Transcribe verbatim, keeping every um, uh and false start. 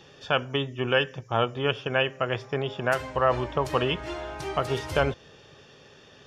ছাব্বিশ জুলাইত ভারতীয় সেনাই পাকিস্তানি সেনাক পরাভূত করে পাকিস্তান